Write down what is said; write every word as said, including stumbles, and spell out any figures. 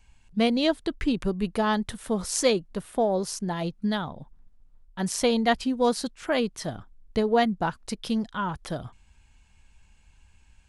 Many of the people began to forsake the false knight now, and saying that he was a traitor, they went back to King Arthur.